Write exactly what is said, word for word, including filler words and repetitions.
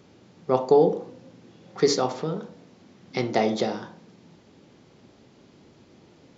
Rocco Kristoffer and Daijah